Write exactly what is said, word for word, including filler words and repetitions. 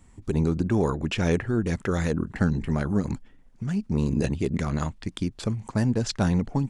opening of the door, which I had heard after I had returned to my room, might mean that he had gone out to keep some clandestine appointment.